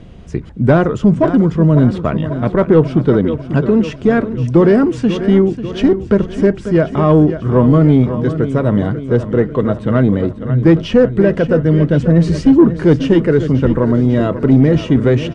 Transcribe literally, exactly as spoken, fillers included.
Dar sunt foarte mulți români în Spania, aproape opt sute de mii. Atunci chiar doream să știu ce percepție au românii despre țara mea, despre connaționalii mei. De ce pleacă atât de mult în Spania? Și sigur că cei care sunt în România primești și vești